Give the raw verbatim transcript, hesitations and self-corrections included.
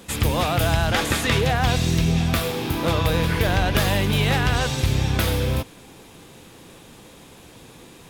Скоро рассвет, выхода нет.